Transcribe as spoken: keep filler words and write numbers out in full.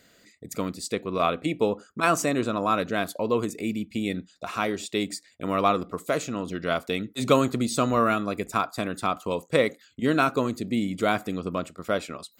it's going to stick with a lot of people. Miles Sanders in a lot of drafts, although his A D P in the higher stakes and where a lot of the professionals are drafting is going to be somewhere around like a top ten or top twelve pick, you're not going to be drafting with a bunch of professionals.